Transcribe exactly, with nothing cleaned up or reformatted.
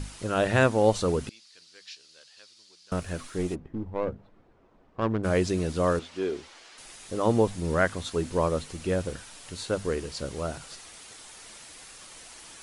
And I have also a deep conviction that heaven would not have created two hearts, harmonizing as ours do, and almost miraculously brought us together to separate us at last.